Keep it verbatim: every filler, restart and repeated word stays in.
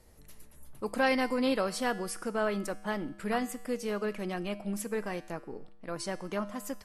우크라이나군이 러시아 모스크바와 인접한 브란스크 지역을 겨냥해 공습을 가했다고 러시아 국영 타스